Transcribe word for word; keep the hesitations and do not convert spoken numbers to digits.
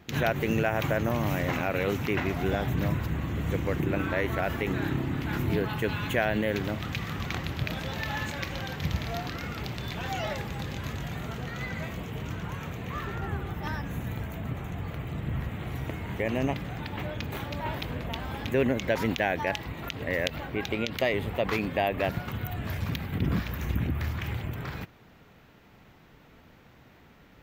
Sa ating lahat, ano, ayan, R L T V vlog, no, support lang tayo sa ating YouTube channel, no. Yan, anak, doon sa tabing dagat. Ayan, titingin tayo sa tabing dagat.